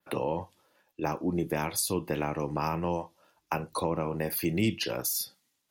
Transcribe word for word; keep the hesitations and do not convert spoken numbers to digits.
Do, la universo de la romano ankoraŭ ne finiĝas.